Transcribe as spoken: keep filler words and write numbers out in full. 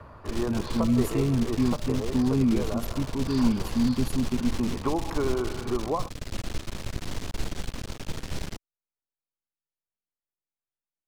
Comienza en Antioquia, tuvo diversos tipos de división de su territorio. Donc, euh, de voir